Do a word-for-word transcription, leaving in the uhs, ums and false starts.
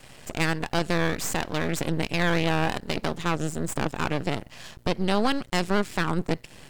and other settlers in the area. They built houses and stuff out of it. But no one ever found the